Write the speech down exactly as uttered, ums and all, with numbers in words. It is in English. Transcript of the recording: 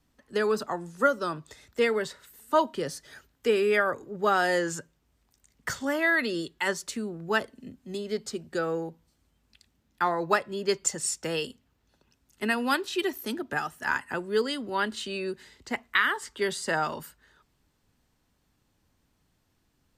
There was a rhythm. There was focus. There was clarity as to what needed to go or what needed to stay. And I want you to think about that. I really want you to ask yourself,